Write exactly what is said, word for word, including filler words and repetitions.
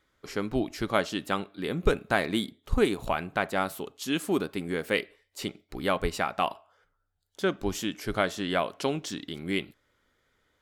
宣布区块市将连本带利退还大家所支付的订阅费，请不要被吓到。这不是区块市要终止营运。